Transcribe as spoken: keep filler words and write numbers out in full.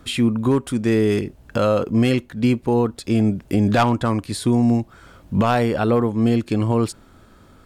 She would go to the uh, milk depot in, in downtown Kisumu, buy a lot of milk in wholesale.